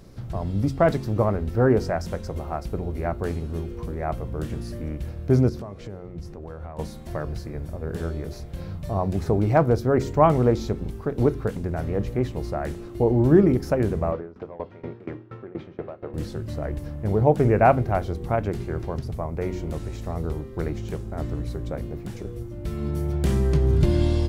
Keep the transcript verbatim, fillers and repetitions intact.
Um, these projects have gone in various aspects of the hospital: the operating room, pre-op, emergency, business functions, the warehouse, pharmacy, and other areas. Um, so we have this very strong relationship with Crittenden on the educational side. What we're really excited about is developing a relationship on the research side. And we're hoping that Avantage's project here forms the foundation of a stronger relationship on the research side in the future.